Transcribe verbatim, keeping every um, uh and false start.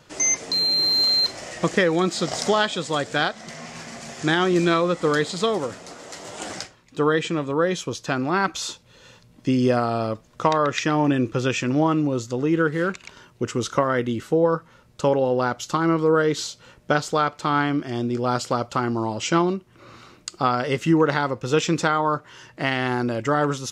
Okay, once it flashes like that, now you know that the race is over. Duration of the race was ten laps. The uh, car shown in position one was the leader here, which was car I D four. Total elapsed time of the race, best lap time, and the last lap time are all shown. Uh, if you were to have a position tower and a driver's